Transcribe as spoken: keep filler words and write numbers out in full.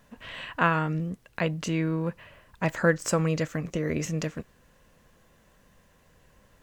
Um, I do, I've heard so many different theories and different